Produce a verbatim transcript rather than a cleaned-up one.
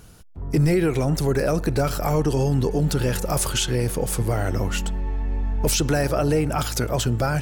In Nederland worden elke dag oudere honden onterecht afgeschreven of verwaarloosd. Of ze blijven alleen achter als hun baasje